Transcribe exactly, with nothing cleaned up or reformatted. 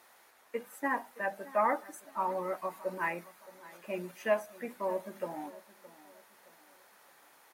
It is said that the darkest hour of the night came just before the dawn.